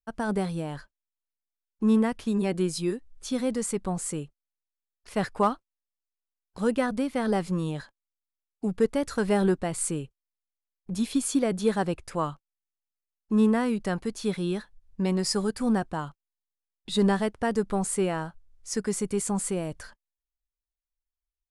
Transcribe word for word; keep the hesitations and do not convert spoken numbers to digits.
par derrière. Nina cligna des yeux, tirée de ses pensées. Faire quoi? Regarder vers l'avenir. Ou peut-être vers le passé. Difficile à dire avec toi. Nina eut un petit rire, mais ne se retourna pas. Je n'arrête pas de penser à ce que c'était censé être.